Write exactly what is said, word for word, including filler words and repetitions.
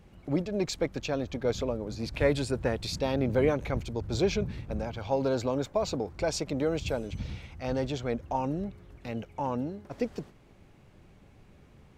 We didn't expect the challenge to go so long. It was these cages that they had to stand in very uncomfortable position and they had to hold it as long as possible. Classic endurance challenge. And they just went on and on. I think the